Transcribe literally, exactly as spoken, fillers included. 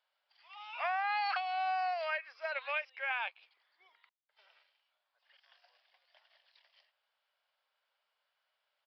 Oh, I just had a voice crack.